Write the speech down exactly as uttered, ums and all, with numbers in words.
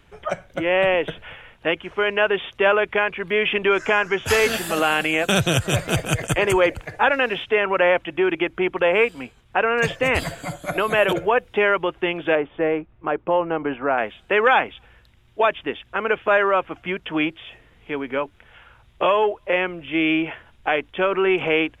Yes. Thank you for another stellar contribution to a conversation, Melania. Anyway, I don't understand what I have to do to get people to hate me. I don't understand. No matter what terrible things I say, my poll numbers rise. They rise. Watch this. I'm going to fire off a few tweets. Here we go. O M G, I totally hate